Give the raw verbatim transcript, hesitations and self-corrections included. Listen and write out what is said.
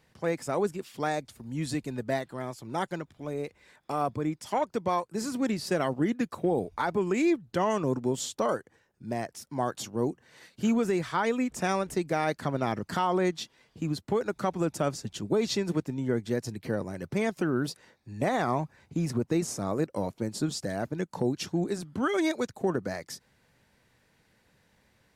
play it because I always get flagged for music in the background, so I'm not going to play it. Uh, but he talked about, this is what he said. I'll read the quote. I believe Darnold will start, Matt Martz wrote. He was a highly talented guy coming out of college. He was put in a couple of tough situations with the New York Jets and the Carolina Panthers. Now he's with a solid offensive staff and a coach who is brilliant with quarterbacks.